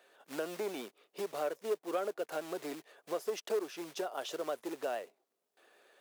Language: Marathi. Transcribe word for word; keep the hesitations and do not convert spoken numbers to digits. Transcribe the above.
नंदिनी ही भारतीय पुराण कथांमधील वसिष्ठ ऋषींच्या आश्रमातील गाय.